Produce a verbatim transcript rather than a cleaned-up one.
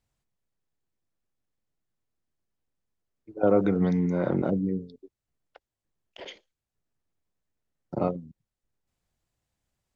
ده راجل من من قبل. آه.